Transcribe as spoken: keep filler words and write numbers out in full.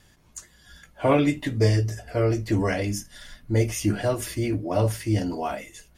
Early to bed, early to rise makes you healthy, wealthy and wise.